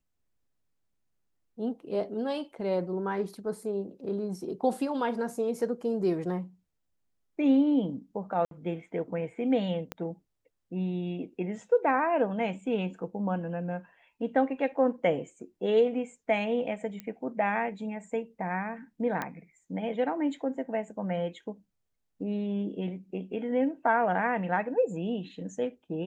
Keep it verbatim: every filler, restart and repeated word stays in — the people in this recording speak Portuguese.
In- é, não é incrédulo, mas, tipo assim, eles confiam mais na ciência do que em Deus, né? Sim, por causa deles ter o conhecimento, e eles estudaram, né, ciência, corpo humano, nanã. Então, o que que acontece? Eles têm essa dificuldade em aceitar milagres, né? Geralmente, quando você conversa com o médico, e ele, ele, ele mesmo fala, ah, milagre não existe, não sei o quê.